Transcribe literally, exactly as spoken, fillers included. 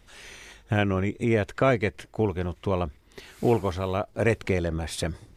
Hän on iät kaiket kulkenut tuolla ulkosalla retkeilemässä.